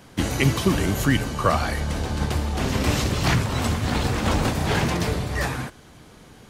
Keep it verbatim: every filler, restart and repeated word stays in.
including Freedom Cry.